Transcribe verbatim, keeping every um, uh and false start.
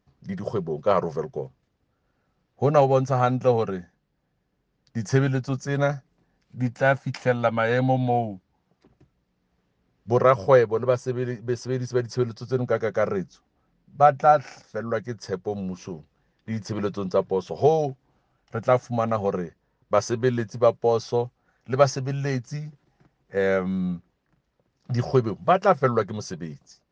le dikgwebong ka hare ho Welkom. Hona ho bontsha hantle hore ditshebeletso tsena di tla fihlella maemo moo borakgwebo le basebedisi ba ditshebeletso tseno ka kakaretso ba tla fellwa ke tshepo mmusong le ditshebeletsong tsa poso. Ho re tla fumana hore basebeletsi ba poso le basebeletsi um dikgwebong ba tla fellwa ke mosebetsi.